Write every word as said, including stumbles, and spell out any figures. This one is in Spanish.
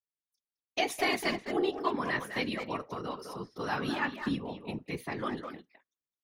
Este es el único monasterio ortodoxo todavía activo en Tesalónica.